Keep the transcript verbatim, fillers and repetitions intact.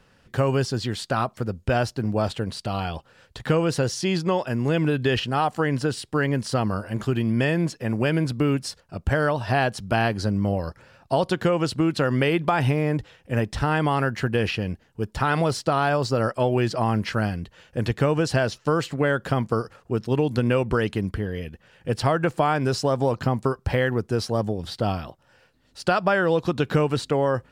Tecovas is your stop for the best in Western style. Tecovas has seasonal and limited edition offerings this spring and summer, including men's and women's boots, apparel, hats, bags, and more. All Tecovas boots are made by hand in a time-honored tradition with timeless styles that are always on trend. And Tecovas has first wear comfort with little to no break-in period. It's hard to find this level of comfort paired with this level of style. Stop by your local Tecovas store,